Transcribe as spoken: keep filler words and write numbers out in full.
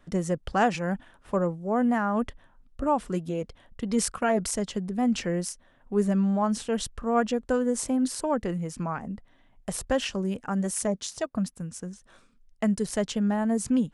It is a pleasure for a worn-out profligate to describe such adventures with a monstrous project of the same sort in his mind, especially under such circumstances, and to such a man as me.